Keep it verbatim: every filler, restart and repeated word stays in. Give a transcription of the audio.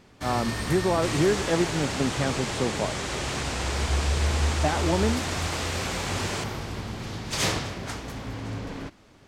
Um, here's a lot. Of, here's everything that's been canceled so far. Batwoman.